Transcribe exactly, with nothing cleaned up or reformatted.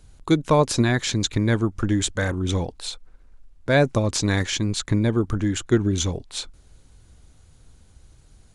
Good thoughts and actions can never produce bad results. Bad thoughts and actions can never produce good results.